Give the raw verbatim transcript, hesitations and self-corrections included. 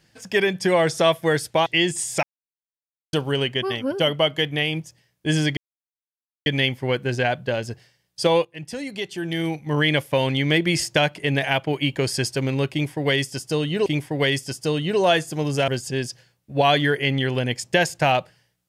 Let's get into our software spot. Is a really good name. Woo-hoo. Talk about good names. This is a good, good name for what this app does. So until you get your new Marina phone, you may be stuck in the Apple ecosystem and looking for ways to still looking for ways to still utilize some of those services while you're in your Linux desktop.